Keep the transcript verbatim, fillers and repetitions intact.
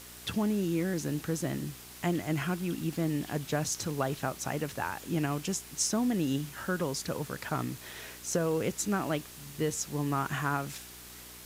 twenty years in prison, and, and how do you even adjust to life outside of that? You know, just so many hurdles to overcome. So it's not like this will not have